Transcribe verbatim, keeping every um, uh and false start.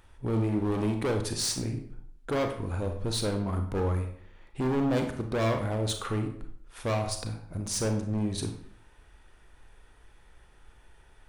Willy, Willy, go to sleep. God will help us, oh my boy. He will make the dark hours creep faster and send music